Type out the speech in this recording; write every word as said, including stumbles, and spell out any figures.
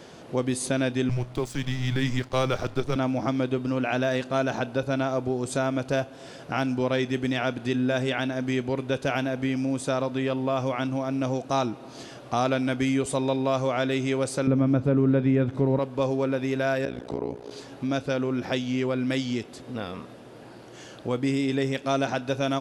وبالسند المتصل إليه قال حدثنا محمد بن العلاء قال حدثنا أبو أسامة عن بريد بن عبد الله عن أبي بردة عن أبي موسى رضي الله عنه أنه قال قال النبي صلى الله عليه وسلم مثل الذي يذكر ربه والذي لا يذكر مثل الحي والميت. نعم. وبه إليه قال حدثنا